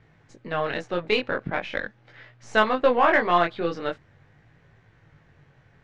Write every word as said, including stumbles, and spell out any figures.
known as the vapor pressure. Some of the water molecules in the